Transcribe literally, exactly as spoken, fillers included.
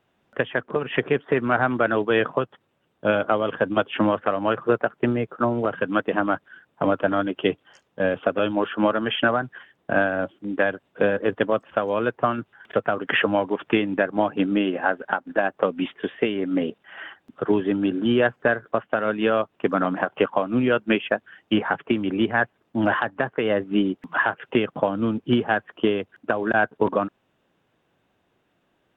تشکر شکیب صاحب. من هم به نوبه خود اول خدمت شما سلامای خود تقدیم میکنم و خدمت همه هموطنانی که صدای ما شما را میشنوند. در ارتباط سوالتان طوری که شما گفتین در ماه می از هفده تا بیست و سه می روز ملی است در استرالیا که به نام هفته قانون یاد میشه. این هفته ملی هست. هدف از این هفته قانون ای هست که دولت ارگان